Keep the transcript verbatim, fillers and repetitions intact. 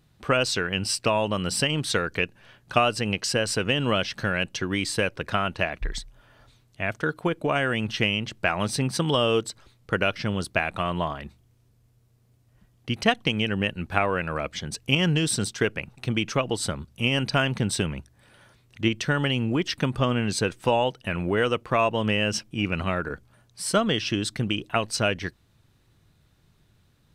presser installed on the same circuit, causing excessive inrush current to reset the contactors. After a quick wiring change, balancing some loads, production was back online. Detecting intermittent power interruptions and nuisance tripping can be troublesome and time-consuming. Determining which component is at fault and where the problem is, even harder. Some issues can be outside your